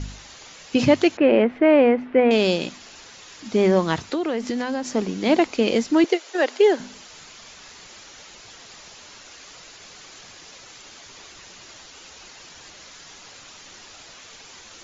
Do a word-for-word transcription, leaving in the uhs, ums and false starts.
Fíjate que ese es de, de Don Arturo, es de una gasolinera que es muy divertido.